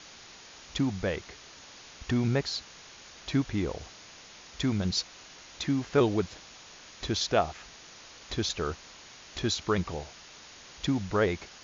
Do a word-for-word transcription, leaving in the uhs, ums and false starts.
to bake, to mix, to peel, to mince, to fill with, to stuff, to stir, to sprinkle, to break,